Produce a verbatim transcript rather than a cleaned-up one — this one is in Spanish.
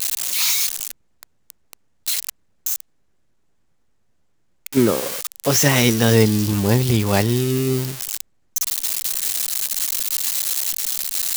No, o sea, lo del inmueble igual